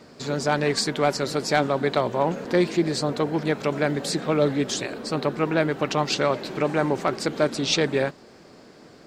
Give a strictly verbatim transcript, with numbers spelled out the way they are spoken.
związanych z sytuacją socjalno-bytową. W tej chwili są to głównie problemy psychologiczne. Są to problemy począwszy od problemów akceptacji siebie,